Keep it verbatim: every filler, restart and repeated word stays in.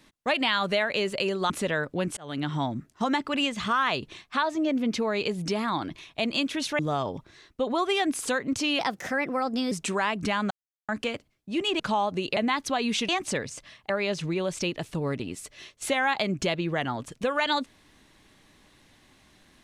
Right now, there is a lot to consider when selling a home. Home equity is high, housing inventory is down, and interest rates low. But will the uncertainty of current world news drag down the market? You need to call the, and that's why you should answers, area's real estate authorities. Sarah and Debbie Reynolds. The Reynolds.